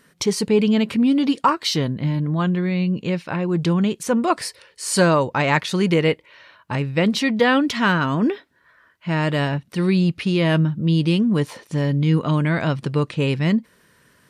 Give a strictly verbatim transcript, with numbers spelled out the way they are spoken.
participating in a community auction and wondering if I would donate some books. So I actually did it. I ventured downtown, had a three p.m. meeting with the new owner of the Bookhaven.